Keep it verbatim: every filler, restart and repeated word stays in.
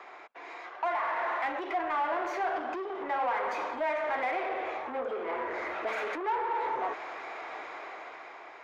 Hola, em dic Arnau Alonso i tinc nou anys. I ara us parlaré d'un llibre. Ja sé tu no?